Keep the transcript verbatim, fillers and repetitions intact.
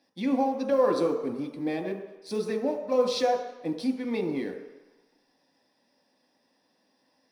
"You hold the doors open," he commanded, "so's they won't blow shut, and keep him in here."